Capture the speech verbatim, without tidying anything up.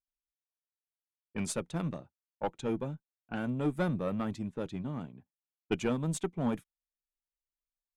In September, October, and November nineteen thirty-nine, the Germans deployed